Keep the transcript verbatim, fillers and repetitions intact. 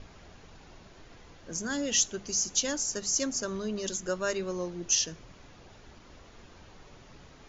Знаешь, что ты сейчас совсем со мной не разговаривала лучше.